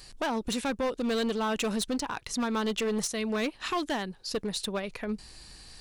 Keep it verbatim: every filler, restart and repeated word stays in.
Well, but if I bought the mill and allowed your husband to act as my manager in the same way, how then? Said Mister Wakeham.